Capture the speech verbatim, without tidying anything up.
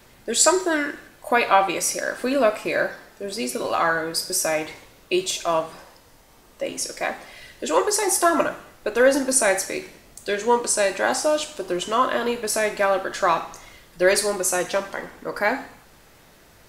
There's something quite obvious here. If we look here, there's these little arrows beside each of these, okay? There's one beside stamina, but there isn't beside speed. There's one beside dressage, but there's not any beside gallop or trot. There is one beside jumping, okay?